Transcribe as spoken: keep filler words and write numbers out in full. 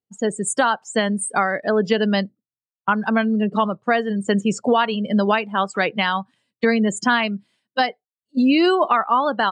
process has stopped since our illegitimate, I'm, I'm not even going to call him a president since he's squatting in the White House right now during this time. But you are all about